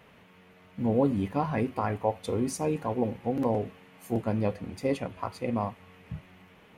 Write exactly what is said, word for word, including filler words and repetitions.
我依家喺大角嘴西九龍公路，附近有停車場泊車嗎